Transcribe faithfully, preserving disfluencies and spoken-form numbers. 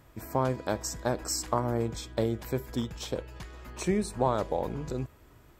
five X X R H eight fifty chip. Choose wire bond and